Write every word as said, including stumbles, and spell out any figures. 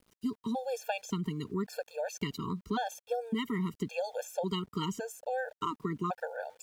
You'll always find something that works with your schedule. Plus, you'll never have to deal with sold-out classes or awkward locker rooms.